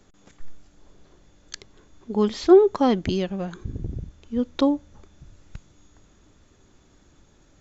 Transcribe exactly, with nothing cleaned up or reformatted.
гульсум кабирова ютуб